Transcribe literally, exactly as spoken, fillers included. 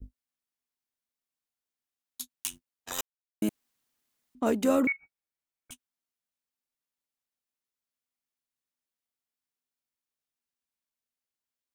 ọjọ́rú